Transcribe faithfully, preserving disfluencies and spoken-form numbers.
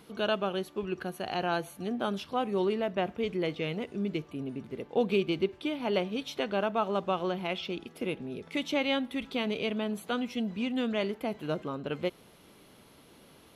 Qarabağ Respublikası ərazisinin danışıqlar yolu ilə bərpa ediləcəyinə ümid etdiyini bildirib. O qeyd edib ki, hələ heç də Qarabağla bağlı hər şey itirilməyib. Köçəryan Türkiyəni Ermənistan üçün bir nömrəli təhdid adlandırıb və